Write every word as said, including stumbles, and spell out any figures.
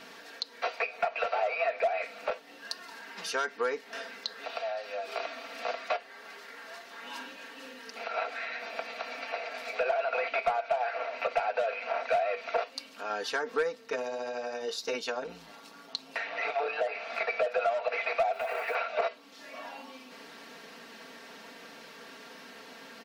Short break. Ayan. Dala ka ng crispy pata. Punta ka doon. Go ahead. Uh, short break. Uh, station. Sibulay. Kinagdadala ko crispy pata.